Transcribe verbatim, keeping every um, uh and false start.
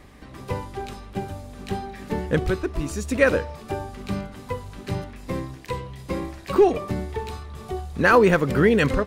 and put the pieces together. Cool! Now we have a green and purple